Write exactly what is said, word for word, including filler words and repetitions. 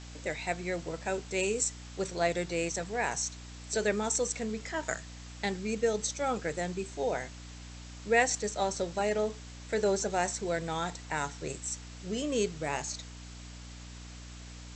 their heavier workout days with lighter days of rest, so their muscles can recover and rebuild stronger than before. Rest is also vital for those of us who are not athletes. We need rest